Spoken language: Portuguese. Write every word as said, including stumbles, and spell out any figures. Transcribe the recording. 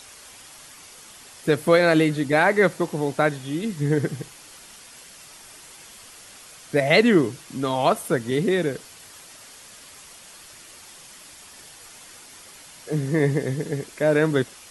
Você foi na Lady Gaga? Ficou com vontade de ir? Sério? Nossa, guerreira. Caramba,